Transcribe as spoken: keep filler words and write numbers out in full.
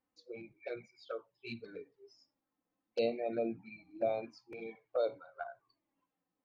will consist of three villages: ten L L B lands made permanent.